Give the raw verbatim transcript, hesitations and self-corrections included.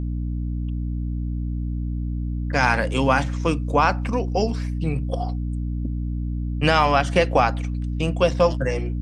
Cara, eu acho que foi quatro ou cinco. Não, eu acho que é quatro. Cinco é só o Grêmio.